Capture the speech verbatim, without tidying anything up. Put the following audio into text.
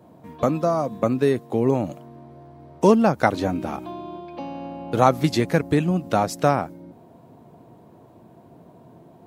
ਬੰਦਾ ਬੰਦੇ ਕੋਲੋਂ ਓਹਲਾ ਕਰ ਜਾਂਦਾ। ਰੱਬ ਵੀ ਜੇਕਰ ਪਹਿਲੋਂ ਦੱਸਦਾ